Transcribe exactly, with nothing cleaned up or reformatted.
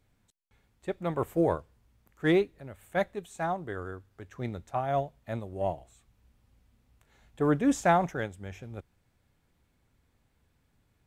Tip number four, create an effective sound barrier between the tile and the walls. To reduce sound transmission, the